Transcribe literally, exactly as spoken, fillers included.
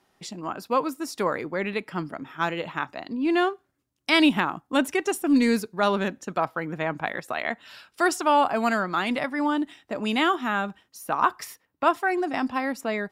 was. What was the story? Where did it come from? How did it happen? You know? Anyhow, let's get to some news relevant to Buffering the Vampire Slayer. First of all, I want to remind everyone that we now have socks, Buffering the Vampire Slayer